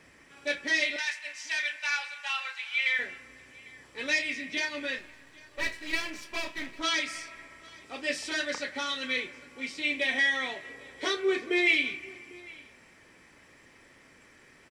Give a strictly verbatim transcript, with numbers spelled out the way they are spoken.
that pay less than seven thousand dollars a year. And ladies and gentlemen, that's the unspoken price of this service economy we seem to herald. Come with me.